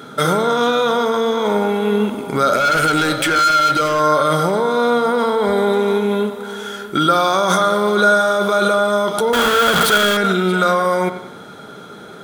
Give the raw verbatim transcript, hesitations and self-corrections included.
و اهلك اعدائهم لا حول ولا قوة الا